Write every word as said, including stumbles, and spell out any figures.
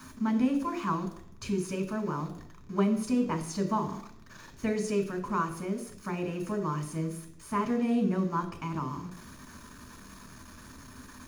Monday for health, Tuesday for wealth, Wednesday best of all. Thursday for crosses, Friday for losses, Saturday no luck at all.